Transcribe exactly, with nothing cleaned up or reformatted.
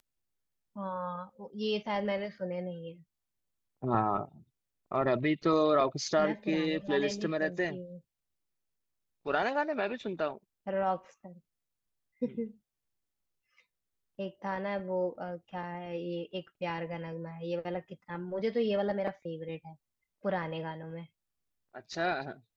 हाँ वो- ये शायद मैंने सुने नहीं है। हाँ। और अभी तो रॉकस्टार मैं के पुराने गाने प्लेलिस्ट भी में रहते हैं। सुनती हूँ। पुराने गाने मैं भी सुनता हूँ। रॉकस्टार। एक था ना वो अ, क्या है ये, एक प्यार का नगमा है, ये वाला कितना, मुझे तो ये वाला मेरा फेवरेट है पुराने गानों में। अच्छा।